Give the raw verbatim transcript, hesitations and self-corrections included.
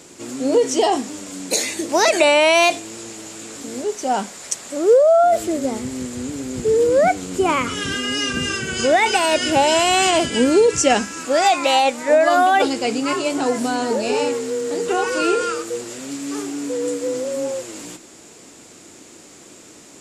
Udah. Budet. Udah. Uh, sudah. Udah. Budet he. Udah. Budet rồi. Con cái gì nghe hiền hậu mà nghe. Anh trophy.